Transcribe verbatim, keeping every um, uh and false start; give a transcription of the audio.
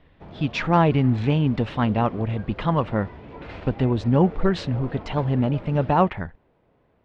He tried in vain to find out what had become of her, but there was no person who could tell him anything about her.